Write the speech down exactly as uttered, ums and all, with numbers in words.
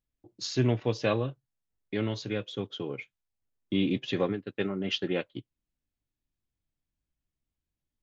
Se não fosse ela, eu não seria a pessoa que sou hoje. E, e possivelmente até não, nem estaria aqui.